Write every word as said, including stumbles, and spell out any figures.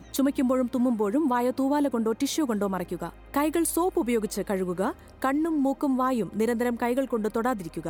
ചുമയ്ക്കുമ്പോഴും തുമ്മുമ്പോഴും വായ തൂവാല കൊണ്ടോ ടിഷ്യൂ കൊണ്ടോ മറയ്ക്കുക. കൈകൾ സോപ്പ് ഉപയോഗിച്ച് കഴുകുക. കണ്ണും മൂക്കും വായും നിരന്തരം കൈകൾ കൊണ്ട് തൊടാതിരിക്കുക.